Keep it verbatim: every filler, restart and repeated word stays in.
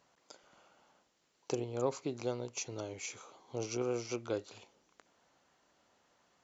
тренировки для начинающих жиросжигатель